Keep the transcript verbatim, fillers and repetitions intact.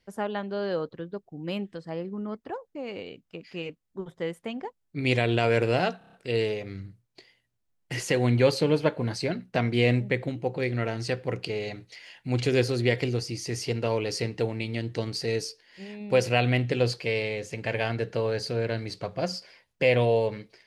Estás hablando de otros documentos. ¿Hay algún otro que, que, que ustedes tengan? Mira, la verdad, em, según yo, solo es vacunación. También peco un poco de ignorancia porque muchos de esos viajes los hice siendo adolescente o un niño, entonces, pues Mm, realmente los que se encargaban de todo eso eran mis papás. Pero